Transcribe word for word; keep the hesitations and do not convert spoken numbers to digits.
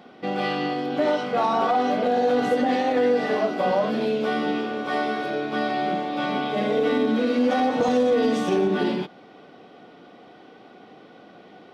God was a miracle for me. Gave me a place to be.